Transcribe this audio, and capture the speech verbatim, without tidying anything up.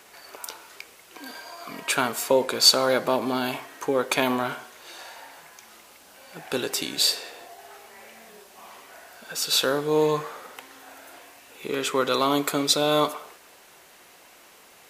Let me try and focus. Sorry about my poor camera abilities. That's the circle. Here's where the line comes out.